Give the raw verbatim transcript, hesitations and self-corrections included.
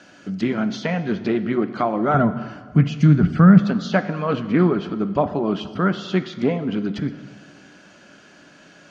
Deion Sanders' debut at Colorado, which drew the first and second most viewers for the Buffalo's first six games of the two